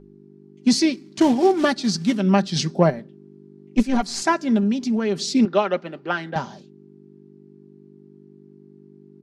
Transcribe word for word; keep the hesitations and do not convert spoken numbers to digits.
You see, to whom much is given, much is required. If you have sat in a meeting where you've seen God open a blind eye,